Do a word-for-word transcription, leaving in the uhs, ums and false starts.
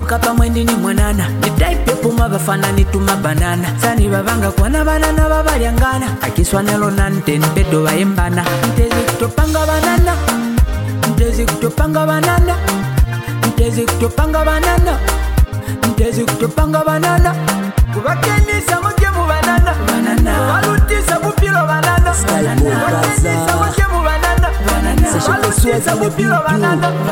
Kapa mwendi ni mwanana Nitaipe puma bafana nituma banana Sani babanga kwa na banana babaliangana Akiswanelo nante ntedo waembana Ntezi kutopanga banana Ntezi kutopanga banana Ntezi kutopanga banana Ntezi kutopanga banana Kubakenisa mugemu banana Banana Walutisa bupilo banana Banana Kubakenisa mugemu banana Banana Walutisa bupilo banana